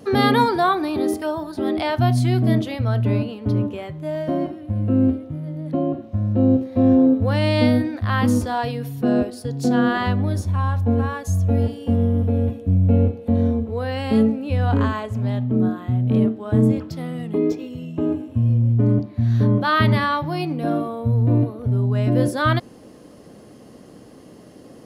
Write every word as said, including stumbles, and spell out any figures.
Mental loneliness goes whenever two can dream or dream together. When I saw you first, the time was half past three. When your eyes met mine, it was eternity. By now we know the wave is on